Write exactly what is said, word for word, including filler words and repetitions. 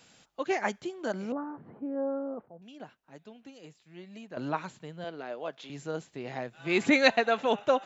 Okay, I think the last here for me lah. I don't think it's really the last dinner like what Jesus they have facing at the photo.